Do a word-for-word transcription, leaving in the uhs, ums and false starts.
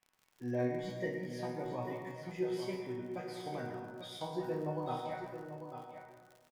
La Lusitanie semble avoir vécu plusieurs siècles de Pax Romana, sans événements remarquables.